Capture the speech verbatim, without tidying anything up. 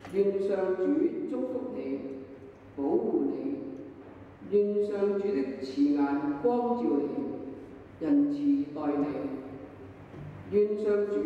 願上主祝福你，保護你，願上主的慈眼光照你，仁慈待你，願上主